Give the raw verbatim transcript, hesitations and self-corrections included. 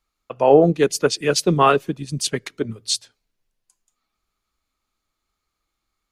Erbauung jetzt das erste Mal für diesen Zweck benutzt.